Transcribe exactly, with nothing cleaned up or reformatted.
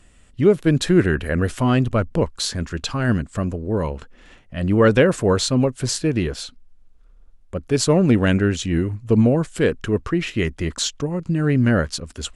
You have been tutored and refined by books and retirement from the world, and you are therefore somewhat fastidious. But this only renders you the more fit to appreciate the extraordinary merits of this